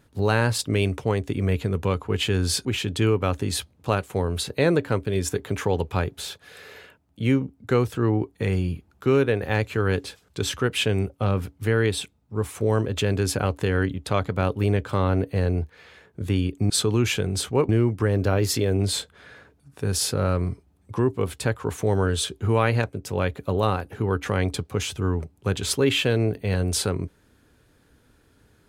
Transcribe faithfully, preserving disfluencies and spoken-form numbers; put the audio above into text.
last main point that you make in the book, which is we should do about these platforms and the companies that control the pipes. You go through a good and accurate description of various reform agendas out there. You talk about LenaCon and the solutions. What New Brandeisians, this um, group of tech reformers who I happen to like a lot, who are trying to push through legislation and some